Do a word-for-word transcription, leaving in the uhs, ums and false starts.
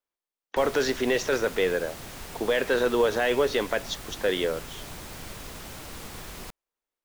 Portes i finestres de pedra, cobertes a dues aigües i amb patis posteriors.